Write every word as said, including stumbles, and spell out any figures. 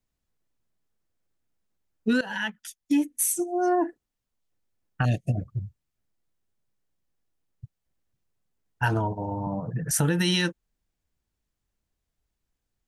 うわ、きつー。はいはい。あのーそれで言う、